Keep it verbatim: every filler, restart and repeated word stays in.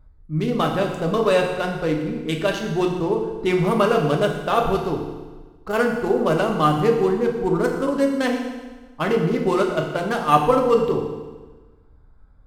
मी माझ्या समवयस्कांपैकी एकाशी बोलतो तेव्हा मला मनस्ताप होतो, कारण तो मला माझे बोलणे पूर्णच करू देत नाही आणि मी बोलत असताना आपण बोलतो.